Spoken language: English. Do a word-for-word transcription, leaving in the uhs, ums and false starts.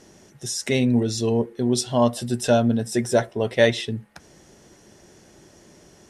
The skiing resort, it was hard to determine its exact location.